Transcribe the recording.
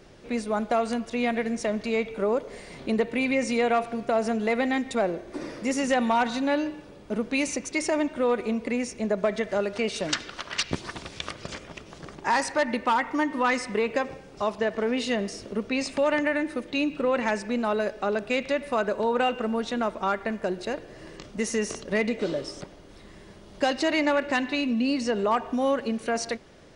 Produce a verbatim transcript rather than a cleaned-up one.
one thousand three hundred seventy-eight crore in the previous year of two thousand eleven and twelve. This is a marginal rupees sixty-seven crore increase in the budget allocation. As per department-wise breakup of the provisions, rupees four hundred fifteen crore has been allo allocated for the overall promotion of art and culture. This is ridiculous. Culture in our country needs a lot more infrastructure.